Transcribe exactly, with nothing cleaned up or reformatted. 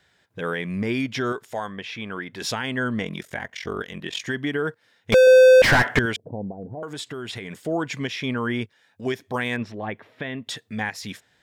They're a major farm machinery designer, manufacturer, and distributor. Tractors, combine harvesters, hay and forage machinery with brands like Fendt, Massey